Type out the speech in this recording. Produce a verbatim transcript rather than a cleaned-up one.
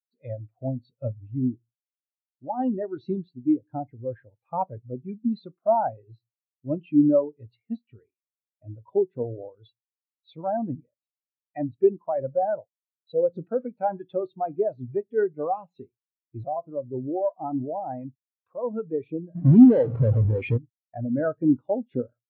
and points of view. Wine never seems to be a controversial topic, but you'd be surprised once you know its history and the cultural wars surrounding it. And it's been quite a battle. So it's a perfect time to toast my guest, Victor Darasi. He's author of The War on Wine, Prohibition, Neo-Prohibition, and American Culture.